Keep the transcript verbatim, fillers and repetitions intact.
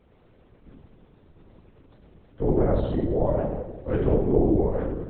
Don't ask me why. I don't know why.